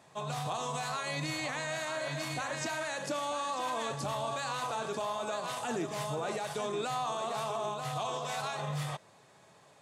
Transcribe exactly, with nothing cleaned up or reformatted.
فوق عینیه در شب تو تا به ابد بالا علی و ید الله فوق